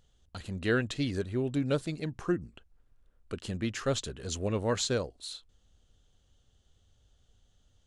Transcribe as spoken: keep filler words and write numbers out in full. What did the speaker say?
I can guarantee that he will do nothing imprudent, but can be trusted as one of ourselves.